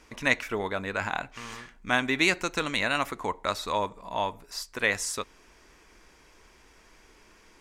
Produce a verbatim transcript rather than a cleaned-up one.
knäckfrågan i det här. Mm. Men vi vet att telomererna förkortas av, av stress.